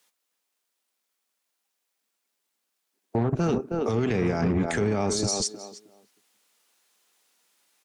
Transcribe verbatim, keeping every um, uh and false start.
Bu arada öyle yani bir köy ağzı